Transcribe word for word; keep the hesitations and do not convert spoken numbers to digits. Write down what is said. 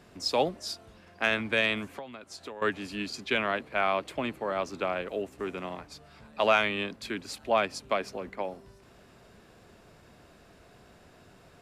and salts. And then from that storage is used to generate power twenty-four hours a day all through the night, allowing it to displace baseload coal.